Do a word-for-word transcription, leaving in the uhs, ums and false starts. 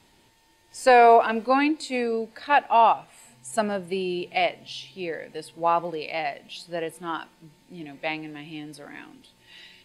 So I'm going to cut off some of the edge here, this wobbly edge, so that it's not, you know, banging my hands around.